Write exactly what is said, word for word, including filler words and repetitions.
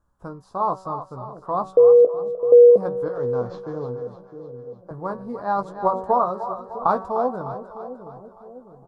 then saw something across him. He had very nice feelings, and when he asked what 'twas, I told him.